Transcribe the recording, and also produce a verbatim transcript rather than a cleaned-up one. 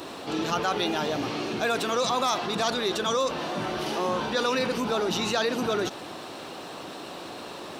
ဒီဟာသားပညာရမှာအဲ့တော့ကျွန်တော်တို့အောက်ကမိသားစုတွေကျွန်တော်တို့ဟိုပြက်လုံးလေးတစ်ခုပြောလို့ရည်စရာလေးတစ်ခုပြောလို့